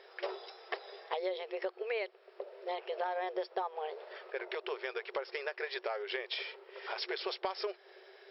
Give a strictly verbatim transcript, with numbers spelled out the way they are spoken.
Aí a gente fica com medo, né? Que aranha é desse tamanho. Pelo que eu tô vendo aqui, parece que é inacreditável, gente. As pessoas passam